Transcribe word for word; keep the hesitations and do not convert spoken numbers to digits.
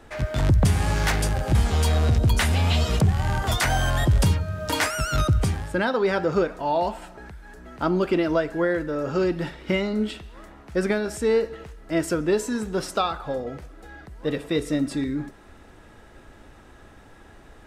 So now that we have the hood off, I'm looking at like where the hood hinge is gonna sit. And so this is the stock hole that it fits into.